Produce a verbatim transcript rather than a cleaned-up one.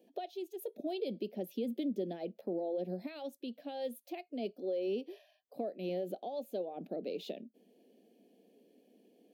But she's disappointed because he has been denied parole at her house because technically Courtney is also on probation.